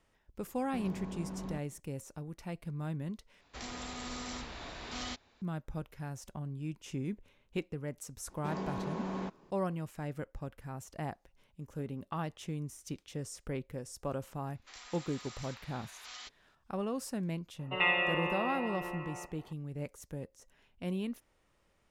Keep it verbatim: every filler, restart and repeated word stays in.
Before I introduce today's guest, I will take a moment. My podcast on YouTube, hit the red subscribe button, or on your favourite podcast app, including iTunes, Stitcher, Spreaker, Spotify, or Google Podcasts. I will also mention that although I will often be speaking with experts, any information